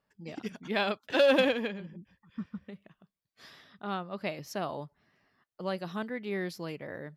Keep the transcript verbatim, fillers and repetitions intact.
Yeah. yeah. Yep. yeah. Um, okay, so like a hundred years later,